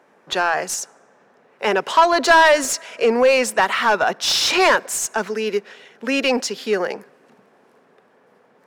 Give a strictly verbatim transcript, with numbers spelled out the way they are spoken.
apologize. And apologize in ways that have a chance of lead, leading to healing.